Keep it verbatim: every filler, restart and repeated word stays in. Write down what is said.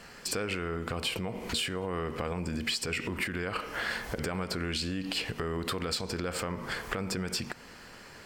Stage euh, gratuitement sur euh, par exemple des dépistages oculaires, euh, dermatologiques, euh, autour de la santé de la femme, plein de thématiques.